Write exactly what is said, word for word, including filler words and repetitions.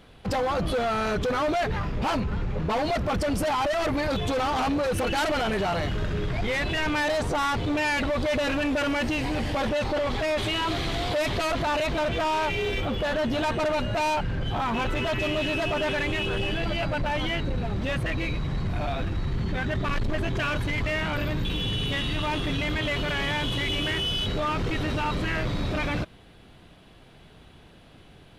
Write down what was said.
चुनाव में हम बहुमत परसेंट से आ रहे हैं और चुनाव हम सरकार बनाने जा रहे हैं। ये थे हमारे साथ में एडवोकेट अरविंद वर्मा जी, प्रदेश प्रवक्ता ऐसे हम एक और कार्यकर्ता जिला प्रवक्ता हर्षिता चुन्नू जी से पता करेंगे। ये बताइए, जैसे कि पाँच में से चार सीटें अरविंद केजरीवाल दिल्ली में लेकर आए हैं एमसीडी में, तो आप किस हिसाब से उत्तराखंड